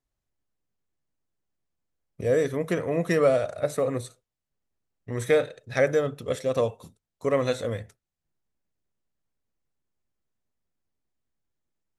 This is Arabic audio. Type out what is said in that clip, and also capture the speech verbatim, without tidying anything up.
يا ريت. ممكن وممكن يبقى أسوأ نسخة. المشكلة الحاجات دي ما بتبقاش ليها توقع، الكورة ملهاش أمان.